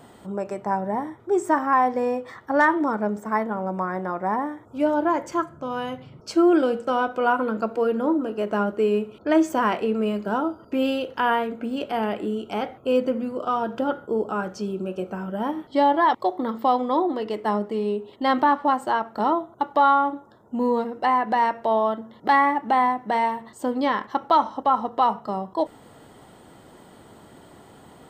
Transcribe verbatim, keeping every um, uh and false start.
ไม่เกตาวระไม่สหายเลยอะไรหมอรำสายหลังละไม้หนอระยอระชักตัวชูลอยตัวปลังหลังกระปุยน้องไม่เกตาวตีไล่สายอีเมลก็ b i b l e at a w r dot org ไม่เกตาวระยอระกุกหนังฟองน้องไม่เกตาวตีนำป้าพวาสอับก็อปองมัวบาบาปอนบาบาบาสัญญาฮับปอฮับปอฮับปอก็กุก